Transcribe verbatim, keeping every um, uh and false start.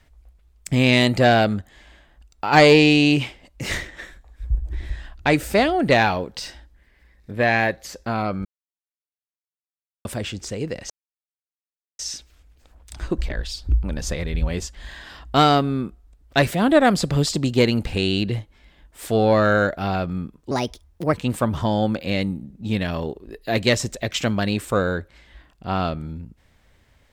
And um, I I found out that um, if I should say this, who cares? I'm going to say it anyways. Um, I found out I'm supposed to be getting paid for um, like working from home, and you know, I guess it's extra money for um,